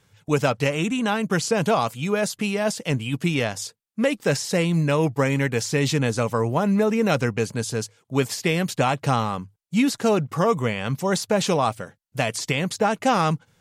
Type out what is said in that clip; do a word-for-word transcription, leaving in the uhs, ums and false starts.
with up to eighty-nine percent off U S P S and U P S. Make the same no-brainer decision as over one million other businesses with Stamps dot com. Use code PROGRAM for a special offer. That's Stamps dot com.